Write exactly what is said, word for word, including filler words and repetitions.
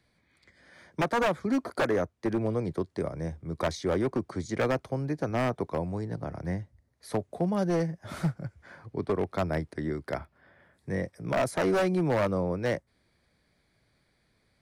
まあ、ただ古くからやってるものにとってはね、昔はよくクジラが飛んでたなとか思いながらね、そこまで驚かないというか、ね、まあ幸いにもあのね、